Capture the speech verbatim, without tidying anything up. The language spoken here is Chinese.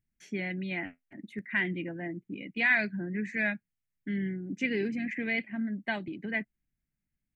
切面去看这个问题。第二个可能就是，嗯，这个游行示威他们到底都在